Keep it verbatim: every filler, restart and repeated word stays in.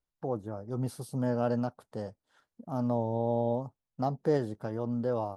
当時は読み進められなくて、あのー何ページか読んでは